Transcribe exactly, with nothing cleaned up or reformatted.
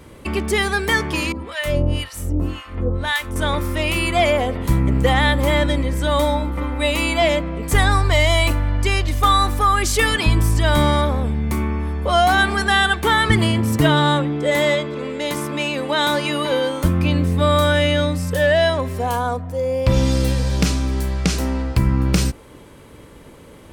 Get to the Milky Way to see the lights all faded, and that heaven is overrated. And tell me, did you fall for a shooting star? One without a permanent scar. Did you miss me while you were looking for yourself out there?